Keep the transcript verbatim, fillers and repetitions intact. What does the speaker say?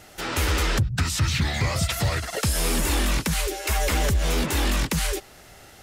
This is your last fight.